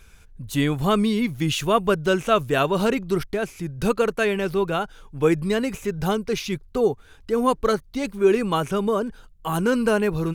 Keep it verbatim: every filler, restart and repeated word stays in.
जेव्हा मी विश्वाबद्दलचा व्यावहारिकदृष्ट्या सिद्ध करता येण्याजोगा वैज्ञानिक सिद्धांत शिकतो तेव्हा प्रत्येक वेळी माझं मन आनंदाने भरून